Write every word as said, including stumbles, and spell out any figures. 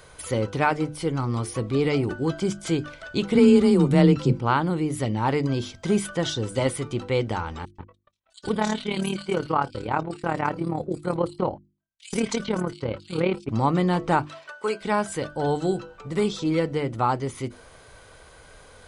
se tradicionalno sabiraju utisci i kreiraju veliki planovi za narednih trista šezdeset pet dana. U današnjoj emisiji od Zlata jabuka radimo upravo to. Prisjećamo se lepih momenata koji krase ovu dve hiljade dvadeset.